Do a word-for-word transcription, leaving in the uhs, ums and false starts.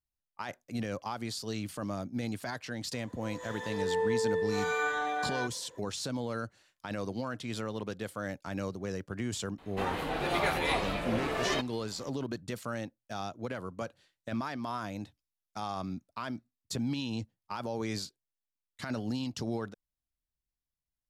I, you know, obviously from a manufacturing standpoint, everything is reasonably close or similar. I know the warranties are a little bit different. I know the way they produce or, or make the shingle is a little bit different, uh, whatever. But in my mind, um, I'm, to me, I've always kind of leaned toward